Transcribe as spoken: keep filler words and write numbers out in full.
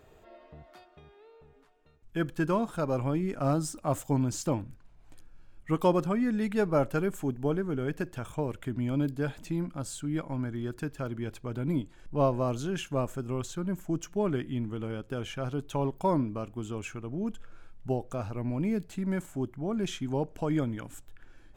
ابتدا خبرهایی از افغانستان. رقابت‌های لیگ برتر فوتبال ولایت تخار که میان ده تیم از سوی آمریت تربیت بدنی و ورزش و فدراسیون فوتبال این ولایت در شهر تالقان برگزار شده بود، با قهرمانی تیم فوتبال شیوا پایان یافت.